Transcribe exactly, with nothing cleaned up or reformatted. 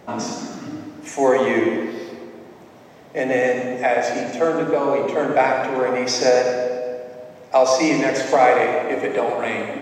for you. And then as he turned to go, he turned back to her and he said, I'll see you next Friday if it don't rain.